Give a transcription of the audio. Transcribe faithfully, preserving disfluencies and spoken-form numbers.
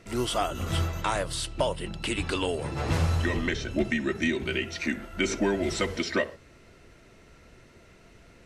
Dual silence. I have spotted Kitty Galore. Your mission will be revealed at H Q. This squirrel will self-destruct.